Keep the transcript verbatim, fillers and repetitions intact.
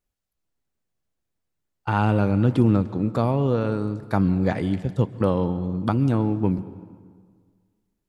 À là nói chung là cũng có ờ, cầm gậy phép thuật đồ bắn nhau bùm.